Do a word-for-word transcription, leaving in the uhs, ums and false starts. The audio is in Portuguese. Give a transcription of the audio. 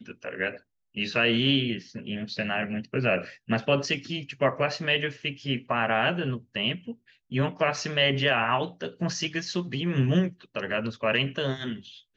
tá ligado? Isso aí, assim, em um cenário muito pesado. Mas pode ser que, tipo, a classe média fique parada no tempo e uma classe média alta consiga subir muito, tá ligado? Uns quarenta anos.